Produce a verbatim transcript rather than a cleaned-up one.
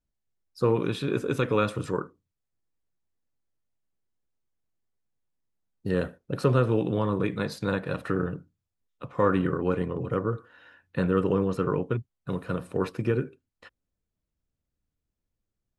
So it's just, it's, it's like a last resort. Yeah. Like sometimes we'll want a late night snack after a party or a wedding or whatever, and they're the only ones that are open, and we're kind of forced to get it.